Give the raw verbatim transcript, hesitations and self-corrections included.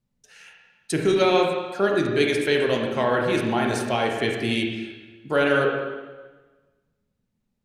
Tukhugov, currently the biggest favorite on the card. He's minus five fifty. Brenner,